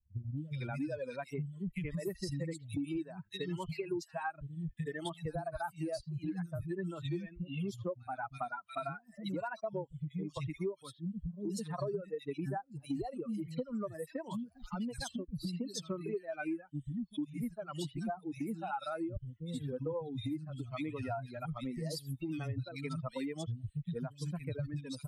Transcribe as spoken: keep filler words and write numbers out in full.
que la vida de verdad que, que merece ser exhibida. Tenemos que luchar, tenemos que dar gracias y las canciones nos sirven mucho para, para, para llevar a cabo en positivo pues un desarrollo de, de vida diario. Y es que nos lo merecemos. Hazme caso, siempre sonríe a la vida, utiliza la música, utiliza la radio y sobre todo utiliza a tus amigos y a, y a la familia. Es fundamental que nos apoyemos en las cosas que realmente nos